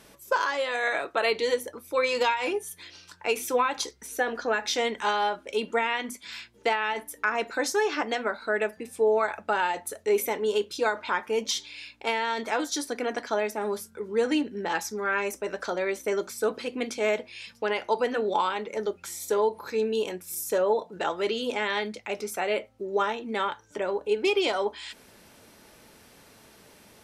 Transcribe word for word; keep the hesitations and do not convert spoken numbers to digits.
fire, but I do this for you guys. I swatched some collection of a brand that I personally had never heard of before, but they sent me a P R package, and I was just looking at the colors and I was really mesmerized by the colors. They look so pigmented. When I opened the wand, it looked so creamy and so velvety, and I decided, why not throw a video?